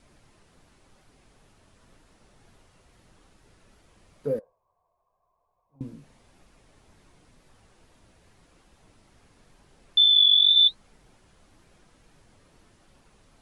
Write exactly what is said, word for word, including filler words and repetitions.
对，嗯，